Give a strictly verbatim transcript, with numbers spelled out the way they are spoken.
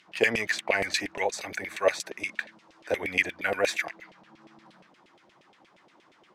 Jamie explains he brought something for us to eat, that we needed no restaurant.